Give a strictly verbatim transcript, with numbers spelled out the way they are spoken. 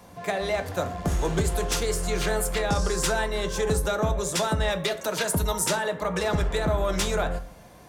Коллектор, убийство чести, женское обрезание, через дорогу званый обед в торжественном зале, проблемы первого мира.